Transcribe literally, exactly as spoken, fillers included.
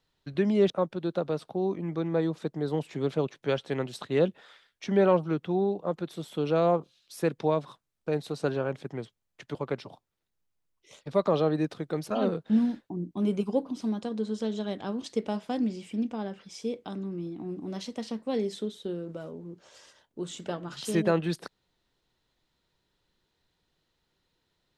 Le demi-échelle, un peu de tabasco, une bonne mayo faite maison si tu veux le faire ou tu peux acheter une industrielle. Tu mélanges le tout, un peu de sauce soja, sel, poivre, t'as une sauce algérienne faite maison. Tu peux trois quatre jours. Des fois, quand j'ai envie des trucs comme ça, Ouais, euh, nous, on, on est des gros consommateurs de sauce algérienne. Avant, j'étais pas fan, mais j'ai fini par l'apprécier. Ah non, mais on, on achète à chaque fois les sauces euh, bah, au, au supermarché. c'est d'industrie.